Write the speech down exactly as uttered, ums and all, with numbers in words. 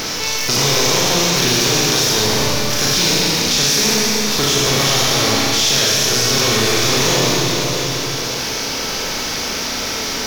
Хочу побажати вам щастя, здоров'я, здоров'я.